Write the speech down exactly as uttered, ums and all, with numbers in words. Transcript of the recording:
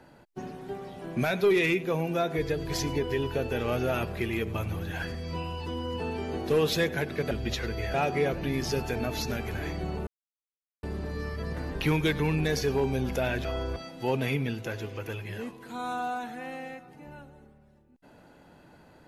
मैं तो यही कहूंगा कि जब किसी के दिल का दरवाजा आपके लिए बंद हो जाए तो उसे खटखट बिछड़ गया आगे अपनी इज्जत नफ्स ना गिराए, क्योंकि ढूंढने से वो मिलता है जो वो नहीं मिलता जो बदल गया।